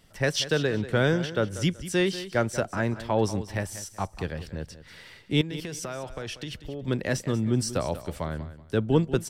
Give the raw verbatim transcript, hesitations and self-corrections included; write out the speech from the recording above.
Teststelle in Köln statt siebzig ganze tausend Tests abgerechnet. Ähnliches sei auch bei Stichproben in Essen und Münster aufgefallen. Der Bund bezahlt